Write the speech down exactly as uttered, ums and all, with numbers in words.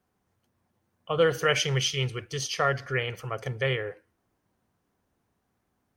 Other threshing machines would discharge grain from a conveyor.